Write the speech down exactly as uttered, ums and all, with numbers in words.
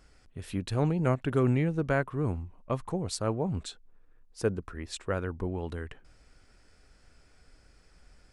"If you tell me not to go near the back room, of course I won't," said the priest, rather bewildered.